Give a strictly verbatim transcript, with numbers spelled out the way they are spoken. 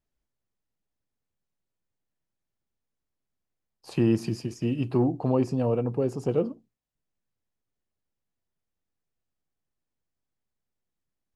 Sí, sí, sí, sí. ¿Y tú como diseñadora no puedes hacer eso?